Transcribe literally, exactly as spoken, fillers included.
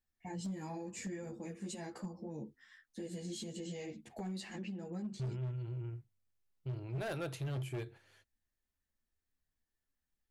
发信，然后去回复一下客户这这这些这些关于产品的问题。嗯嗯嗯嗯，那那听上去